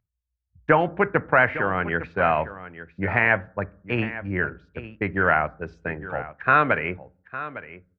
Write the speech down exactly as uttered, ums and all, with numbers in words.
Don't put the pressure on yourself. You have like eight years to figure out this thing called comedy.